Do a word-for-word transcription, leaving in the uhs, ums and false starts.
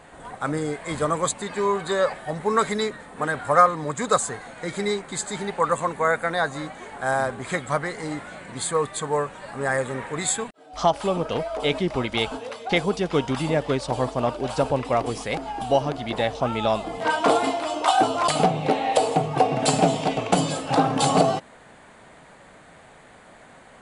আমি এই জনগোষ্ঠীটোৰ যে সম্পূৰ্ণখিনি মানে ভঁৰাল মজুত আছে এইখিনি কৃষ্টিখিনি প্ৰদৰ্শন কৰাৰ কাৰণে আজি বিশেষভাৱে এই বিশ্ব উৎসৱৰ আমি আয়োজন কৰিছোঁ। হাফলঙতো একেই পৰিৱেশ। শেহতীয়াকৈ দুদিনীয়াকৈ চহৰখনত উদযাপন কৰা হৈছে বহাগী বিদায় সন্মিলন।